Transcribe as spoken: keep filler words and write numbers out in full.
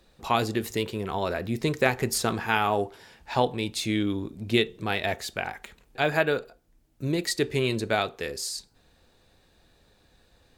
positive thinking and all of that? Do you think that could somehow help me to get my ex back? I've had a, mixed opinions about this.